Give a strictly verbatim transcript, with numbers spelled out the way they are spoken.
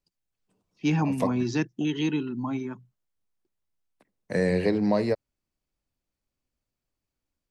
فيها أفكر. مميزات ايه غير المية؟ آه، غير المية.